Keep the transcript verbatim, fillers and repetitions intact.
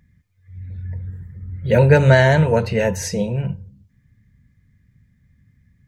Younger man what he had seen.